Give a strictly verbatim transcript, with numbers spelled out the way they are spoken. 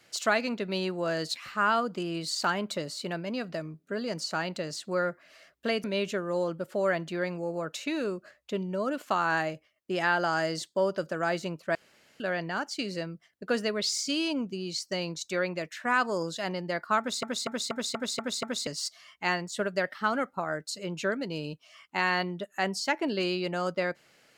striking to me was how these scientists, you know, many of them brilliant scientists, were played a major role before and during World War Two to notify the Allies both of the rising threat Hitler and Nazism, because they were seeing these things during their travels and in their conversations and sort of their counterparts in Germany. And and secondly, you know, their